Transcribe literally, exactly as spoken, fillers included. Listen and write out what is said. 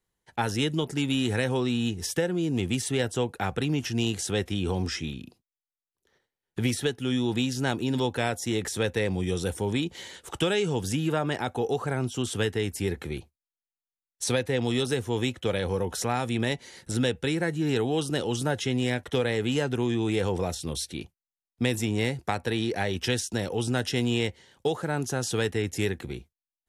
a z jednotlivých reholí s termínmi vysviacok a primičných svätých homší. Vysvetľujú význam invokácie k svätému Jozefovi, v ktorej ho vzývame ako ochrancu svätej cirkvi. Svätému Jozefovi, ktorého rok slávime, sme priradili rôzne označenia, ktoré vyjadrujú jeho vlastnosti. Medzi ne patrí aj čestné označenie ochranca svätej cirkvi.